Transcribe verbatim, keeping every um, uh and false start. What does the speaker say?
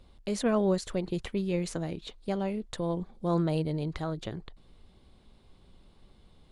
Israel was twenty-three years of age, yellow, tall, well-made and intelligent.